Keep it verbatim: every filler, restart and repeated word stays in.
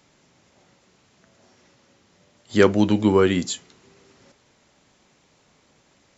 я буду говорить